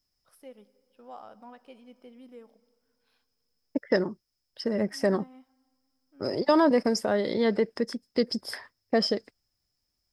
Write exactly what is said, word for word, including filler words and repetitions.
série, tu vois, dans laquelle il était lui l'héros. Excellent. C'est excellent. Ouais. Euh, Il y en a des comme ça. Il y a des petites pépites cachées.